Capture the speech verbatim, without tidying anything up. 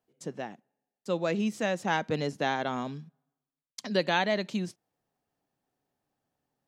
to that. So what he says happened is that um, the guy that accused